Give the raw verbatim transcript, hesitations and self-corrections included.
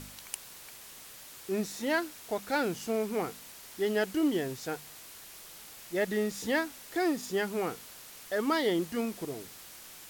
Nsia kɔka nson ho a yɛnya du mmiɛnsa. Yɛde nsia ka nsia ho a ɛma yɛn du nkron.